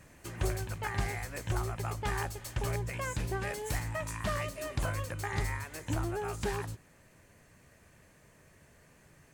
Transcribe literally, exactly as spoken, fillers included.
Heard the man, it's all about that. Birthday secrets, you heard the man, it's all about that.